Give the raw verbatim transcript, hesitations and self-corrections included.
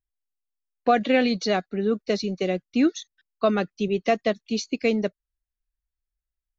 Pot realitzar productes interactius com activitat artística independent.